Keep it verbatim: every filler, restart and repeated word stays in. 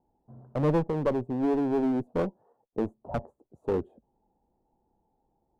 Another thing that is really, really useful is text search.